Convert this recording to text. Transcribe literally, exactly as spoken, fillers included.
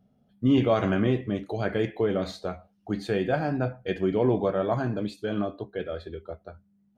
Nii karme meetmeid kohe käiku ei lasta, kuid see ei tähenda, et võid olukorra lahendamist veel natuke edasi lükata.